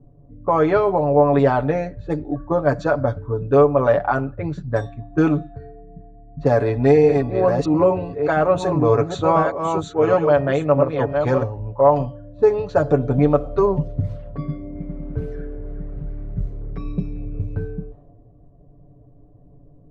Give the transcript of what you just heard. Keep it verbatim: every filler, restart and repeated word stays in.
kaya wong-wong liyane sing uga ngajak Mbah Gondo melekan ing Sendang Kidul. Jarene nilai tulung karo sing mbok reksa supaya menehi nomor togel Hongkong sing saben bengi metu.